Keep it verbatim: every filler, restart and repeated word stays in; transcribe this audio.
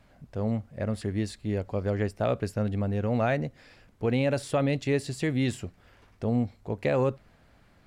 Então, era um serviço que a Covel já estava prestando de maneira online, porém era somente esse serviço. Então, qualquer outro